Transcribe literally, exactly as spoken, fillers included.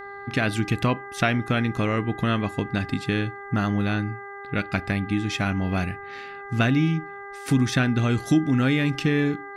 که از رو کتاب سعی میکنن این کارا رو بکنن و خب نتیجه معمولا رقت انگیز و شرم‌آوره. ولی فروشنده های خوب اونایی هستن که